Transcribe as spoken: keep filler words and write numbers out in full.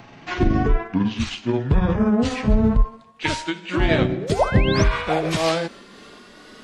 Does it still matter which one? Just a drip. Oh my.